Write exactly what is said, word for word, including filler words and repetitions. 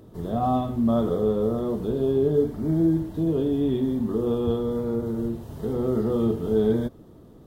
Et un malheur des plus terribles que je vais